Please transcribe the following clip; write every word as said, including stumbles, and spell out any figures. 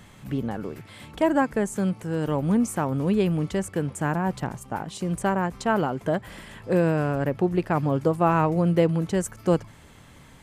binelui. Chiar dacă sunt români sau nu, ei muncesc în țara aceasta și în țara cealaltă, Republica Moldova, unde muncesc tot